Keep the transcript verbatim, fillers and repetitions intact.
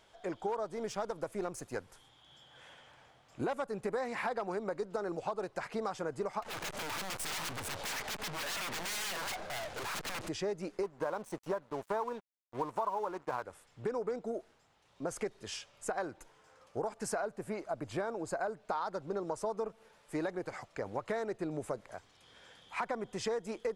الكوره دي مش هدف، ده فيه لمسه يد. لفت انتباهي حاجه مهمه جدا المحاضر التحكيم عشان اديله حق. الحكم التشادي ادى لمسه يد وفاول والفار هو اللي ادى هدف. بينه وبينكم ما سكتش، سالت ورحت سالت في ابيجان وسالت عدد من المصادر في لجنه الحكام، وكانت المفاجاه الحكم التشادي ادى